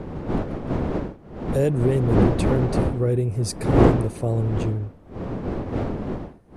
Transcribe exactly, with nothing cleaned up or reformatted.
Ed Raymond returned to writing his column the following June.